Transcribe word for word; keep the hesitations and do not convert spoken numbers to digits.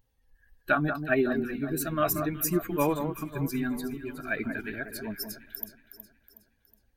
Damit eilen sie gewissermaßen dem Ziel voraus und kompensieren so ihre eigene Reaktionszeit.